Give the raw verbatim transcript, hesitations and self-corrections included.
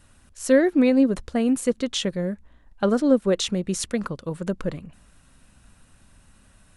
Serve merely with plain sifted sugar, a little of which may be sprinkled over the pudding.